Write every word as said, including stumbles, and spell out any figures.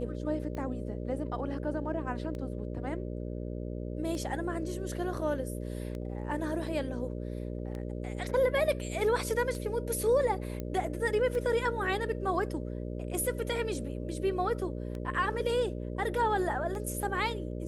كل شويه في التعويذه لازم اقولها كذا مره علشان تظبط. تمام ماشي، انا ما عنديش مشكله خالص. انا هروح يلا اهو. خلي بالك الوحش ده مش بيموت بسهوله، ده, ده تقريبا في طريقه معينه بتموته. السيف بتاعي مش بي مش بيموته. اعمل ايه؟ ارجع ولا ولا انت سامعاني؟